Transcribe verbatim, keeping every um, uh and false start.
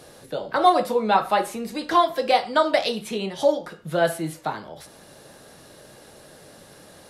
film. And while we're talking about fight scenes, we can't forget number eighteen, Hulk versus Thanos.